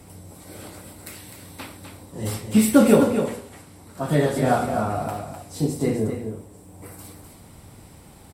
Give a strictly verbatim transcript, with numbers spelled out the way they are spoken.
えー、キリスト教、私たちが信じている